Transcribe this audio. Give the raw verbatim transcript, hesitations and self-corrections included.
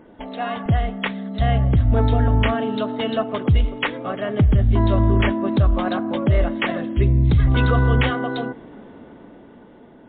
Muevo los mares y los cielos por ti. Ahora necesito tu respuesta para poder hacer el fin. Sigo soñando con